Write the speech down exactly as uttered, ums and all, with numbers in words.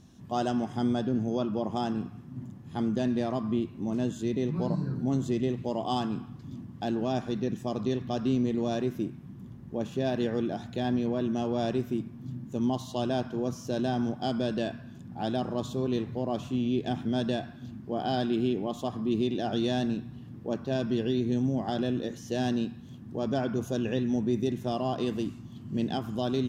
قال محمد هو البرهان حمدا لرب منزل القرآن منزل القرآن الواحد الفرد القديم الوارث وشارع الأحكام والموارث ثم الصلاة والسلام أبدا على الرسول القرشي أحمد وآله وصحبه الأعيان وتابعيهم على الإحسان. وبعد، فالعلم بذي الفرائض من أفضل